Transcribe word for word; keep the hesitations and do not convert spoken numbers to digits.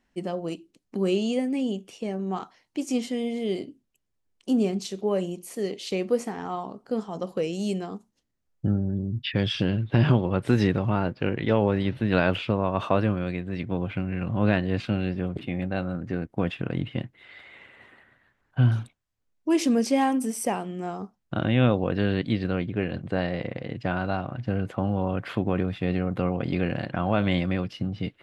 你的唯唯一的那一天嘛，毕竟生日一年只过一次，谁不想要更好的回忆呢？嗯，确实，但是我自己的话，就是要我以自己来说的话，好久没有给自己过过生日了。我感觉生日就平平淡淡的就过去了一天。嗯为什么这样子想呢？嗯，因为我就是一直都是一个人在加拿大嘛，就是从我出国留学就是都是我一个人，然后外面也没有亲戚，